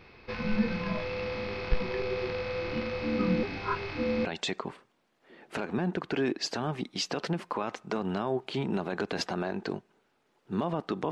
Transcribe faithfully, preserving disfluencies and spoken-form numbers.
Hebrajczyków. Fragmentu, który stanowi istotny wkład do nauki Nowego Testamentu. Mowa tu